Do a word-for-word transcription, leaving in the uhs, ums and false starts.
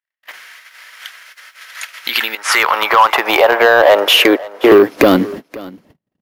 You can even see it when you go into the editor and shoot your gun.